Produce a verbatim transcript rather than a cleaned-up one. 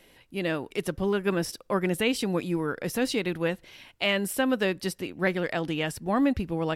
you know, it's a polygamist organization, what you were associated with. And some of the just the regular L D S Mormon people were like,